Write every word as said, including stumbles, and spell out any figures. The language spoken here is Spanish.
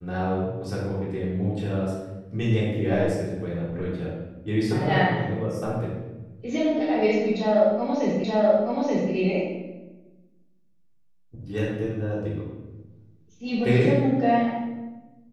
o sea, como que tiene muchas mini actividades que se pueden aprovechar. Y he visto que la ¡Hala! recomiendan bastante. Ese nunca lo había escuchado. ¿Cómo se escribe? Ya te la digo. Ya te la digo. Sí, porque eso T, nunca.